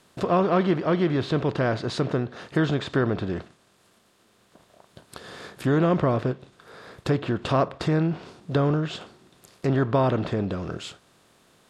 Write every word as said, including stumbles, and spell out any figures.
I'll, I'll give you, I'll give you a simple task. It's something. Here's an experiment to do. If you're a nonprofit, take your top ten donors and your bottom ten donors.